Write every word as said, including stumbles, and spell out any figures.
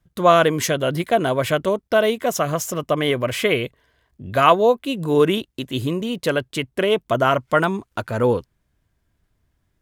चत्वारिंशदधिकनवशतोत्तरैकसहस्रतमे वर्षे गावों की गोरी इति हिन्दीचलच्चित्रे पदार्पणम् अकरोत्।